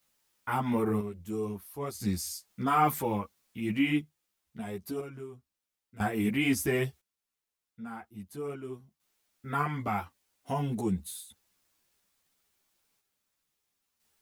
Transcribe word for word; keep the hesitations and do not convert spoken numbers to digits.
A mụrụ Joe Forsyth n'afọ iri na itoolu na iri ise na itoolu na mba Hongkong.